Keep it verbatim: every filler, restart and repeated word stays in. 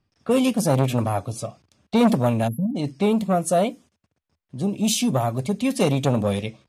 कहिलेको चाहिँ रिटर्न भएको छ टेन्थ भनिरहेको टेन्थमा चाहिँ जुन इस्यु भएको थियो त्यो चाहिँ रिटर्न भयो रे